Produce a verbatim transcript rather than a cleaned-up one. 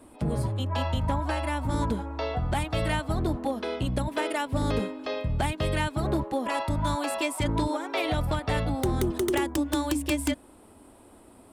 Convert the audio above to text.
Então vai gravando, vai me gravando, pô. Então vai gravando, vai me gravando, pô. Pra tu não esquecer tua melhor foda do ano, pra tu não esquecer.